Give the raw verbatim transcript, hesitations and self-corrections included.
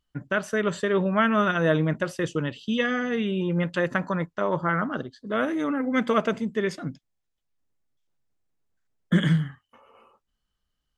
alimentarse de los seres humanos, de alimentarse de su energía y mientras están conectados a la Matrix. La verdad que es un argumento bastante interesante.